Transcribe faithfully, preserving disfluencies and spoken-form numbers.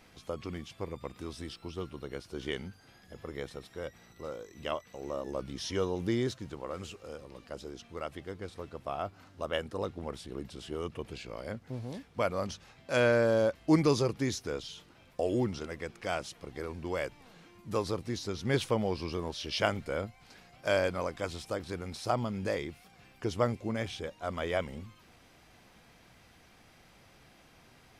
als Estats Units per repartir els discos de tota aquesta gent, eh, perquè saps que la, hi ha l'edició del disc i llavors eh, la casa discogràfica que és la que fa la venda, la comercialització de tot això. Eh? Uh-huh. Bueno, doncs, eh, un dels artistes, o uns en aquest cas, perquè era un duet, dels artistes més famosos en els seixanta, eh, en la casa Stax eren Sam and Dave, que es van conèixer a Miami,